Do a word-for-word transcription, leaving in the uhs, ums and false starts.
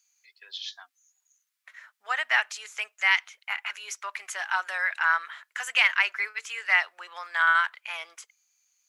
What about, do you think that, have you spoken to other, um, because again, I agree with you that we will not end